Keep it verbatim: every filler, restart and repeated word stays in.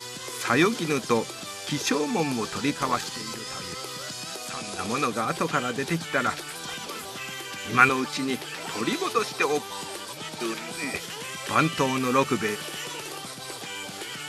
さよぎぬと起請文を取り交わしているという。そんなものが後から出てきたら今のうちに取り戻しておく。番頭の六兵衛、